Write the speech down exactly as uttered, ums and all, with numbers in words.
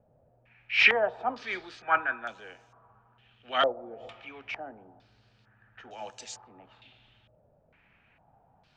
Share something with one another while we're still turning to our destination.